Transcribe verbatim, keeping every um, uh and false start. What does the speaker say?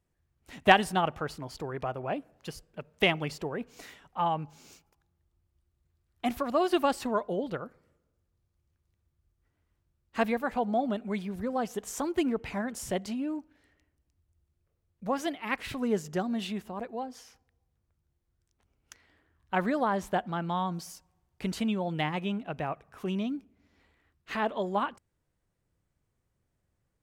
That is not a personal story, by the way, just a family story. Um, and for those of us who are older, have you ever had a moment where you realize that something your parents said to you wasn't actually as dumb as you thought it was? I realized that my mom's continual nagging about cleaning had a lot